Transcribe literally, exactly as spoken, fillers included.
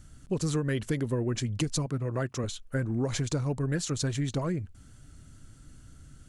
What does her maid think of her when she gets up in her nightdress and rushes to help her mistress as she's dying?